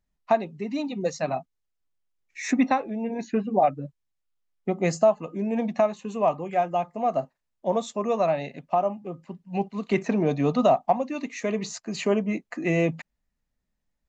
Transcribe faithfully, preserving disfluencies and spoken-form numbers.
Hani dediğin gibi mesela şu bir tane ünlünün sözü vardı. Yok estağfurullah. Ünlünün bir tane sözü vardı. O geldi aklıma da. Ona soruyorlar hani e, para e, pu- mutluluk getirmiyor diyordu da. Ama diyordu ki şöyle bir sıkı- şöyle bir e,